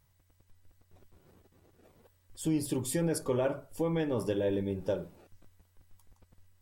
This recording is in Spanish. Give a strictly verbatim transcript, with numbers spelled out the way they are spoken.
Su instrucción escolar fue menos de la elemental.